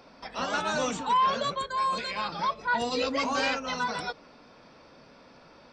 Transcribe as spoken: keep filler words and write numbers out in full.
Ağlama. Ağlama. Ağlama.